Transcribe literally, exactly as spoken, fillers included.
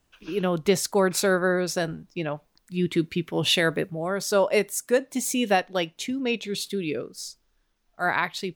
you know, Discord servers and, you know, YouTube people share a bit more. So it's good to see that like two major studios are actually